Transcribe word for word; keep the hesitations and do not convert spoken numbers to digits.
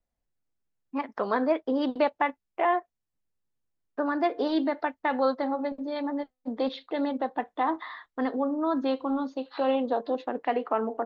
হ্যাঁ, তোমাদের এই ব্যাপারটা তোমাদের এই ব্যাপারটা বলতে হবে যে মানে দেশপ্রেমের ব্যাপারটা, মানে অন্য যে কোনো সেক্টরের যত সরকারি কর্মকর্তা